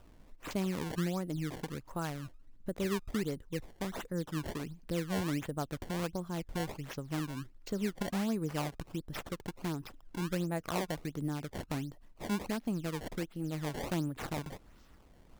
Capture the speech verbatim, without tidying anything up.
saying it was more than he could require, but they repeated with such urgency their warnings about the terrible high prices of London, till he could only resolve to keep a strict account and bring back all that he did not expend, since nothing but his taking the whole thing would sell.